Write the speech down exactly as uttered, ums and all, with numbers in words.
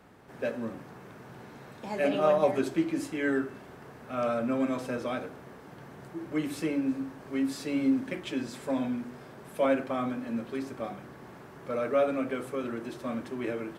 that room. Has and uh, of the speakers here, uh, no one else has either. We've seen we've seen pictures from fire department and the police department, but I'd rather not go further at this time until we have a